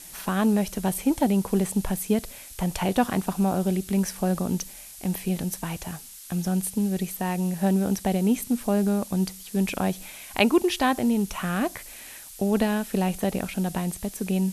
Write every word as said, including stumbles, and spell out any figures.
erfahren möchte, was hinter den Kulissen passiert, dann teilt doch einfach mal eure Lieblingsfolge und empfehlt uns weiter. Ansonsten würde ich sagen, hören wir uns bei der nächsten Folge und ich wünsche euch einen guten Start in den Tag oder vielleicht seid ihr auch schon dabei, ins Bett zu gehen.